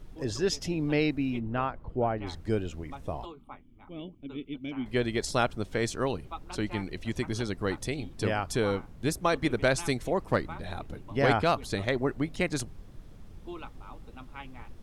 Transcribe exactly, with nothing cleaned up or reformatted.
is this team maybe not quite as good as we thought? Well, it may be good to get slapped in the face early, so you can, if you think this is a great team, to, yeah. to this might be the best thing for Creighton to happen. Yeah. Wake up, say, hey, we're, we can't just